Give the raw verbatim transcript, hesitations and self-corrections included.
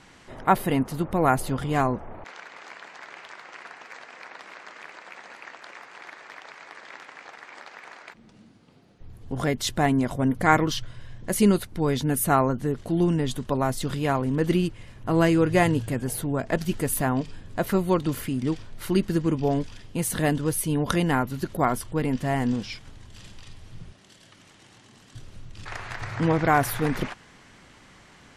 à frente do Palácio Real. O rei de Espanha, Juan Carlos, assinou depois, na sala de colunas do Palácio Real em Madrid, a lei orgânica da sua abdicação a favor do filho, Filipe de Borbón, encerrando assim um reinado de quase quarenta anos. Um abraço entre